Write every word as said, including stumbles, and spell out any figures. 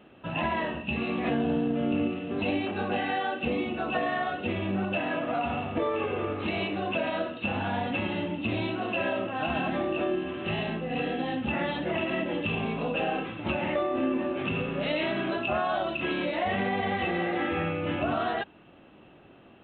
And jingle, jingle bell, jingle bell, jingle bell rock. Jingle bells chiming, jingle bell time. Dancing and prancing in Jingle Bell Square. In the frosty air.